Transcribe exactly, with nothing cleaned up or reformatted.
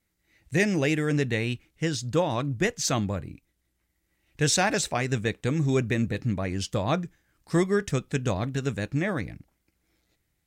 Then later in the day, his dog bit somebody. To satisfy the victim who had been bitten by his dog, Kruger took the dog to the veterinarian.